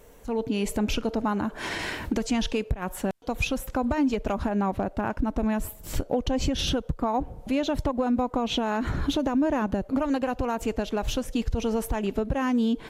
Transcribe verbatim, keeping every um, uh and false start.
Absolutnie jestem przygotowana do ciężkiej pracy. To wszystko będzie trochę nowe, tak? Natomiast uczę się szybko. Wierzę w to głęboko, że, że damy radę. Ogromne gratulacje też dla wszystkich, którzy zostali wybrani.